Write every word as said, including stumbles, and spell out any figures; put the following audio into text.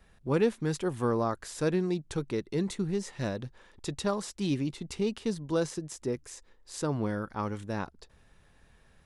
What if Mister Verloc suddenly took it into his head to tell Stevie to take his blessed sticks somewhere out of that?